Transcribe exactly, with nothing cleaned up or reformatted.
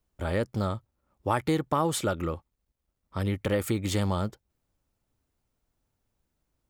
येतना वाटेर पावस लागलो आनी ट्रॅफिक जॅमांत